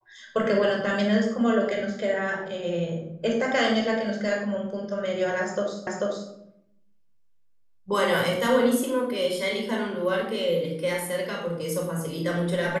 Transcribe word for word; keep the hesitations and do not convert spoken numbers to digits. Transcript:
porque bueno, también es como lo que nos queda, eh, esta academia es la que nos queda como un punto medio a las dos, las dos. Bueno, está buenísimo que ya elijan un lugar que les queda cerca porque eso facilita mucho la